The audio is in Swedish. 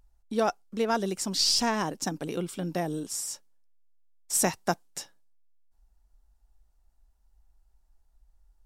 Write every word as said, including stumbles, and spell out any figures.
jag blev aldrig liksom kär till exempel i Ulf Lundells sätt att